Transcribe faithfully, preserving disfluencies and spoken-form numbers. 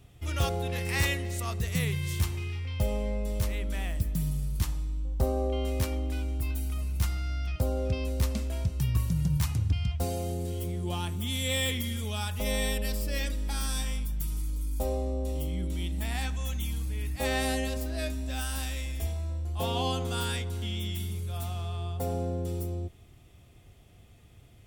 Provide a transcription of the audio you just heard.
Even up to the ends of the age. Amen. You are here, you are there the same time. You made heaven, you made earth the same time. Almighty God.